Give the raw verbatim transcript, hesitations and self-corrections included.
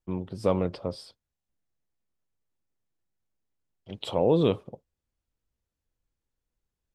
ähm, gesammelt hast? Zu Hause.